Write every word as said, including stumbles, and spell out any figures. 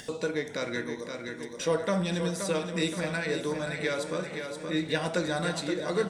सत्तर का एक टारगेट होगा। शॉर्ट टर्म यानी एक महीना या दो महीने के आसपास यहाँ तक जाना चाहिए। अगर